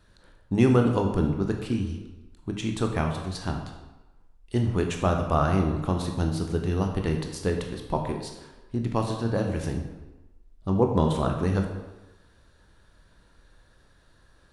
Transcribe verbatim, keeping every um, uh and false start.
Newman opened with a key, which he took out of his hat, in which, by the by, in consequence of the dilapidated state of his pockets, he deposited everything, and would most likely have